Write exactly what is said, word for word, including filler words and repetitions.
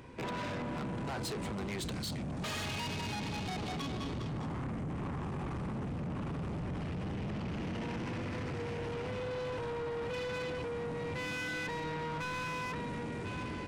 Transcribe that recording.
That's it from the news desk.